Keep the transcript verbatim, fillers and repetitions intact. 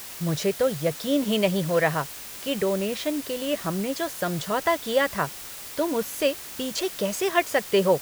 मुझे तो यकीन ही नहीं हो रहा कि डोनेशन के लिए हमने जो समझौता किया था, तुम उससे पीछे कैसे हट सकते हो।